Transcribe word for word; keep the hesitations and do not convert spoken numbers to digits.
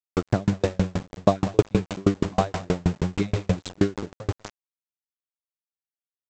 come then by looking through the Bible and gaining a spiritual